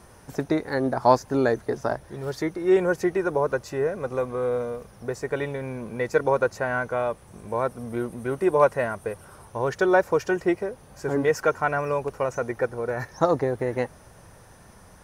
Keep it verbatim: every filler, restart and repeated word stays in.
University and hostel life कैसा है? University ये यूनिवर्सिटी तो बहुत अच्छी है, मतलब बेसिकली नेचर बहुत अच्छा है यहाँ का, बहुत ब्यूटी बहुत है यहाँ पे। हॉस्टल लाइफ हॉस्टल ठीक है, सिर्फ मेस का खाना हम लोगों को थोड़ा सा दिक्कत हो रहा है। Okay okay okay